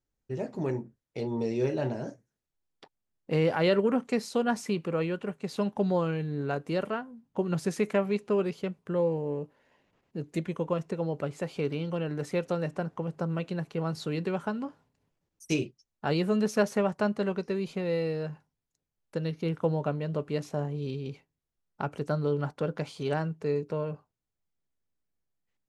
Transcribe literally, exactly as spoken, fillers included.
¿Era como en, en medio de la nada? Eh, hay algunos que son así, pero hay otros que son como en la tierra. Como, no sé si es que has visto, por ejemplo, el típico con este como paisaje gringo en el desierto donde están como estas máquinas que van subiendo y bajando. Sí, Ahí es donde se hace bastante lo que te dije de tener que ir como cambiando piezas y apretando de unas tuercas gigantes y todo.